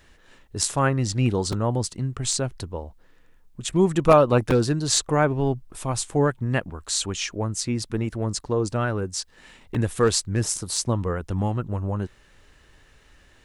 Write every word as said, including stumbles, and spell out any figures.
as fine as needles and almost imperceptible, which moved about like those indescribable phosphoric networks which one sees beneath one's closed eyelids in the first mists of slumber at the moment when one is